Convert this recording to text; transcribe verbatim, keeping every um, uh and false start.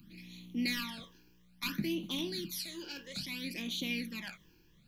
Now, I think only two of the shows are shows that are